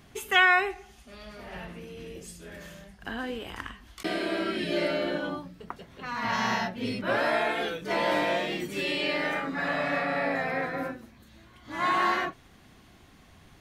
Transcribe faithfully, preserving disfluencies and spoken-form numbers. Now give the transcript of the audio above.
Easter! Happy Easter! Oh yeah. To you, happy birthday, dear Merv. Happy